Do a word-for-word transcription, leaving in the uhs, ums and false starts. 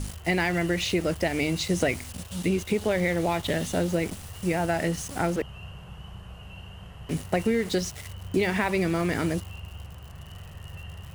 And I remember she looked at me and she's like, these people are here to watch us. I was like, yeah, that is, I was like, like we were just, you know, having a moment on the